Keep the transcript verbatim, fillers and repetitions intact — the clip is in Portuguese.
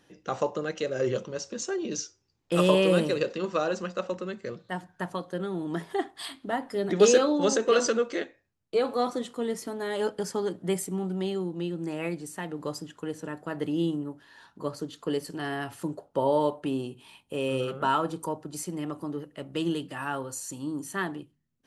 Tá faltando aquela, aí já começa a pensar nisso. Tá faltando aquela, É, já tenho várias, mas tá faltando aquela. tá, tá faltando uma. Bacana. E você, você Eu, eu, coleciona o quê? eu gosto de colecionar, eu, eu sou desse mundo meio, meio nerd, sabe? Eu gosto de colecionar quadrinho, gosto de colecionar Funko Pop, é, Aham. balde, copo de cinema quando é bem legal, assim, sabe?